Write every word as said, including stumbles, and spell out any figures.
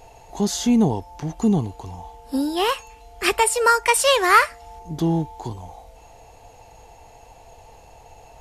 おかしいのは僕なのかな。いいえ、私もおかしいわ。どうかな。